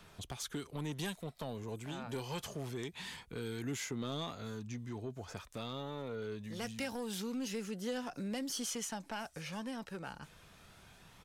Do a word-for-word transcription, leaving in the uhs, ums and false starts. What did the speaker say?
Parce qu'on est bien content aujourd'hui ah. de retrouver euh, le chemin euh, du bureau pour certains. Euh, du... L'apéro Zoom, je vais vous dire, même si c'est sympa, j'en ai un peu marre.